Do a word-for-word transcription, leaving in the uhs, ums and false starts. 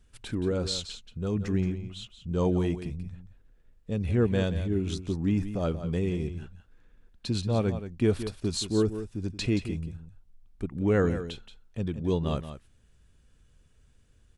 to rest, no dreams, no waking. And here, man, here's the wreath I've made. 'Tis not a gift that's worth the taking, but wear it, and it will not